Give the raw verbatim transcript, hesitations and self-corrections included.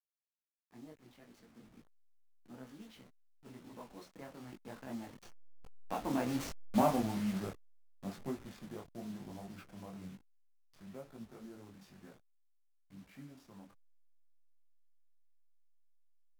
Они отличались от других, но различия были глубоко спрятаны и охранялись. Папа Марис. Мама Луиза, насколько себя помнила малышка Марин, всегда контролировали себя и учили самоконтролю.